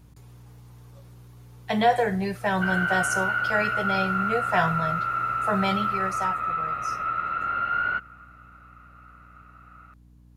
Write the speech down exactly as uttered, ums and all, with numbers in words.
Another Newfoundland vessel carried the name "Newfoundland" for many years afterwards.